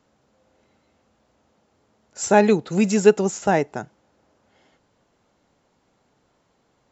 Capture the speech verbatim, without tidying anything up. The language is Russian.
салют выйди из этого сайта